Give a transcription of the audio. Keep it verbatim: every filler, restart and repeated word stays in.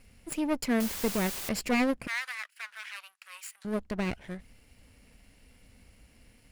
As he returned to the deck, Estrella crawled out from her hiding place and looked about her.